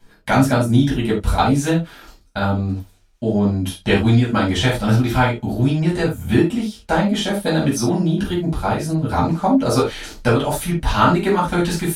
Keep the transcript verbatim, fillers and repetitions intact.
Ganz, ganz niedrige Preise ähm, und der ruiniert mein Geschäft. Und dann ist die Frage, ruiniert er wirklich dein Geschäft, wenn er mit so niedrigen Preisen rankommt? Also da wird auch viel Panik gemacht, habe ich das Gefühl.